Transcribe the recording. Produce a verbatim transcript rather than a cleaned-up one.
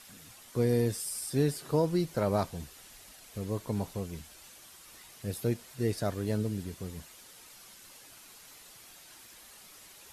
Pues es hobby, trabajo. Lo veo como hobby. Estoy desarrollando un videojuego.